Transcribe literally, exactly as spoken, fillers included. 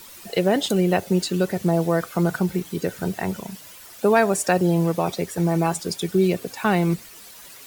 eventually led me to look at my work from a completely different angle. Though I was studying robotics in my master's degree at the time,